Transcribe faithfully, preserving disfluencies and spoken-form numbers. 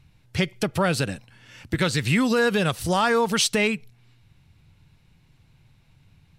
pick the president. Because if you live in a flyover state,